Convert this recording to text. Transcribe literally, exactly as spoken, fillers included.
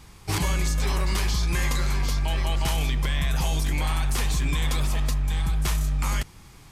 Money still the mission, nigga. Only bad hoes get my attention, nigga.